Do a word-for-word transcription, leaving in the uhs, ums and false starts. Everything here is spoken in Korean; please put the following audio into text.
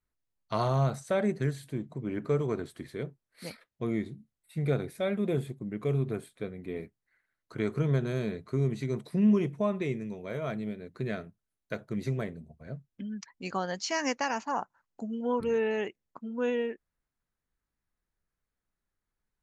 아, 쌀이 될 수도 있고 밀가루가 될 수도 있어요? 네. 어, 이게 신기하다. 쌀도 될 수 있고 밀가루도 될 수 있다는 게 그래요. 그러면은 그 음식은 국물이 포함되어 있는 건가요? 아니면은 그냥 딱 그 음식만 있는 건가요? 음, 이거는 취향에 따라서 네. 국물을, 국물,